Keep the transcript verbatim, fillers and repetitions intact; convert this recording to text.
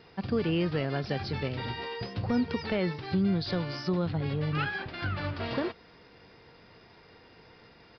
natureza ela já tivera. Quanto pezinho já usou a Havaiana. Quanto